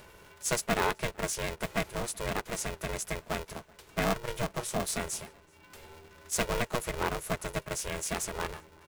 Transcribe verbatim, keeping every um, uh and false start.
Se esperaba que el presidente Petro estuviera presente en este encuentro, pero brilló por su ausencia. Según le confirmaron fuentes de Presidencia a Semana,